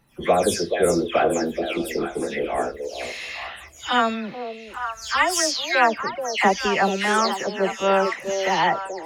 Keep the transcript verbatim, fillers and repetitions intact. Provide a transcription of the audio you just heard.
A lot of us sit on the sidelines and see things the way they are. Um, I was struck at the amount of the book that